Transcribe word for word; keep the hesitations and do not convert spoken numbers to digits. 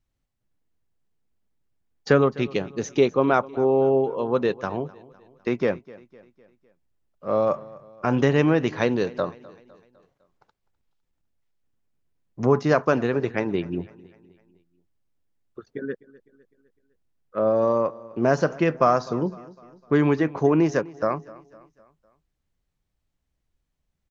चलो ठीक है, इसके एक और मैं आपको वो देता हूँ। ठीक है। अ, अंधेरे में दिखाई नहीं देता। वो चीज आपको अंधेरे में दिखाई नहीं देगी। उसके लिए अ, मैं सबके पास हूँ, कोई मुझे खो नहीं सकता।